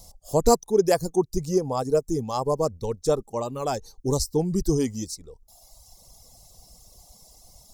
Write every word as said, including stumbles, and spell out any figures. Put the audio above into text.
হঠাৎ করে দেখা করতে গিয়ে মাঝরাতে মা বাবার দরজার কড়া নাড়ায় ওরা স্তম্ভিত হয়ে গিয়েছিল।